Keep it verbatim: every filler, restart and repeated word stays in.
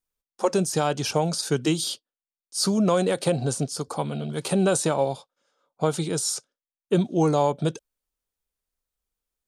Potenzial, die Chance für dich, zu neuen Erkenntnissen zu kommen. Und wir kennen das ja auch. Häufig ist im Urlaub mit